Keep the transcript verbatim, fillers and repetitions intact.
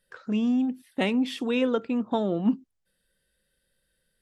clean, feng shui looking home.